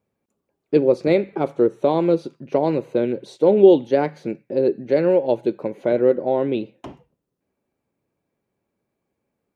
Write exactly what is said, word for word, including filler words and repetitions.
It was named after Thomas Jonathan "Stonewall" Jackson, a general of the Confederate Army.